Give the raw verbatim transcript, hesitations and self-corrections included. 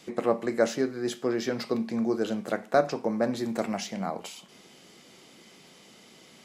i per l'aplicació de disposicions contingudes en tractats o convenis internacionals.